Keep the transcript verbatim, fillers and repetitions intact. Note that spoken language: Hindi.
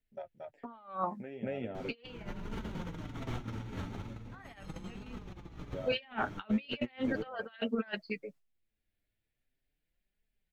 हाँ नहीं नहीं यार, यही है। हाँ यार मुझे भी। तो यार अभी के टाइम से तो हजार गुना अच्छी थी।